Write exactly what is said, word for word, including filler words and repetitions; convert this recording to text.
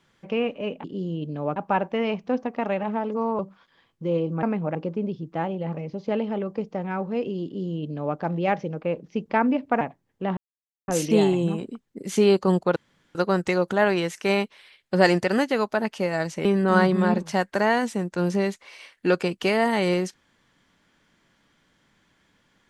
que, eh, y no va aparte de esto, esta carrera es algo del mejor marketing digital y las redes sociales es algo que está en auge y, y no va a cambiar, sino que si cambias para las habilidades, ¿no? Sí, sí, concuerdo contigo, claro, y es que, o sea, el internet llegó para quedarse y no hay Ujú. marcha atrás, entonces lo que queda es